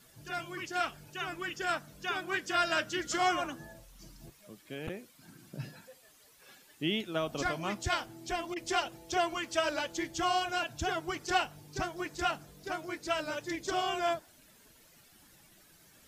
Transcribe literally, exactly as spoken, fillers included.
Ok. Y la otra toma. La chichona, changuicha, changuicha, changuicha, la chichona.